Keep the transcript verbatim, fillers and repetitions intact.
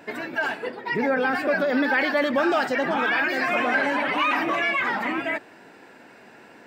দিদি লাস্ট তো এমনি গাড়ি গাড়ি বন্ধ আছে দেখুন গাড়ি